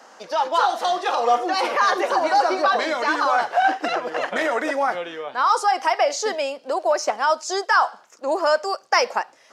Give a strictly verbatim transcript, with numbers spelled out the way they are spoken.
你这样照抄就好了，对啊，这个我都已经帮你讲好了，没有例外，没有例外。然后，所以台北市民如果想要知道如何贷款，